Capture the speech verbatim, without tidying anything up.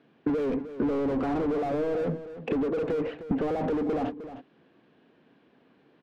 de, de los carros voladores, que yo creo que en todas las películas